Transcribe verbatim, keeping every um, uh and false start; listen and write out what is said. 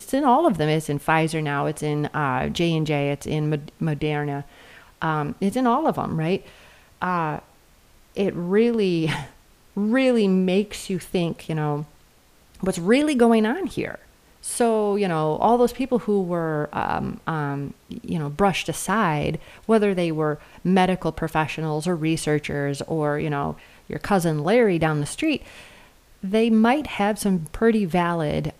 It's in all of them. It's in Pfizer now. It's in uh, J and J. It's in Moderna. Um, it's in all of them, right? Uh, it really, really makes you think, you know, what's really going on here. So, you know, all those people who were, um, um, you know, brushed aside, whether they were medical professionals or researchers or, you know, your cousin Larry down the street, they might have some pretty valid